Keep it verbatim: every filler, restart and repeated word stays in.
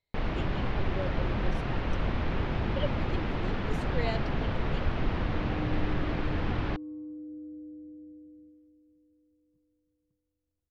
thinking a little over the spectrum. But if we can flip the script and think,